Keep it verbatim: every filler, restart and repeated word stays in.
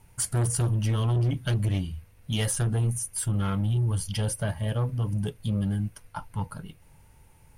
Experts of geology agree: yesterday's tsunami was just a herald of the imminent apocalypse.